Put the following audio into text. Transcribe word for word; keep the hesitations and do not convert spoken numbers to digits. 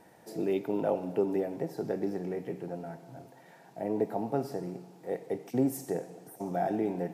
లేకుండా ఉంటుంది అంటే so that is related to the not null. And compulsory at least some value in that